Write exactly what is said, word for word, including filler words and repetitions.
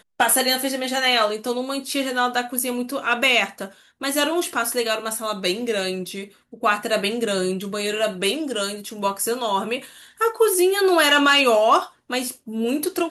Passaria na frente da minha janela, então não mantinha a janela da cozinha muito aberta. Mas era um espaço legal, era uma sala bem grande, o quarto era bem grande, o banheiro era bem grande, tinha um box enorme. A cozinha não era maior, mas muito